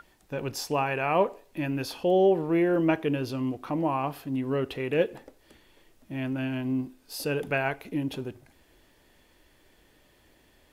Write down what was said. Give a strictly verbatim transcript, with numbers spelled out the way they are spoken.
that would slide out, and this whole rear mechanism will come off, and you rotate it and then set it back into the